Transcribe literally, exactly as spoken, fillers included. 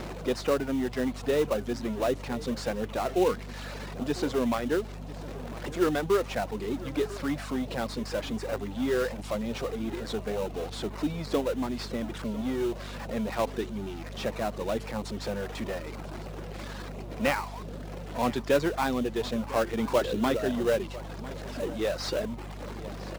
Get started on your journey today by visiting life counseling center dot org. And just as a reminder, if you're a member of Chapelgate, you get three free counseling sessions every year, and financial aid is available. So please don't let money stand between you and the help that you need. Check out the Life Counseling Center today. Now, on to Desert Island Edition hard-hitting question. Mike, are you ready? Uh, yes, I'm